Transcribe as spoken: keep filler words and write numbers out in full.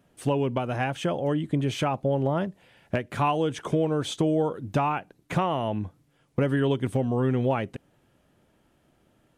Flowood by the Half Shell, or you can just shop online at college corner store dot com, whatever you're looking for, maroon and white.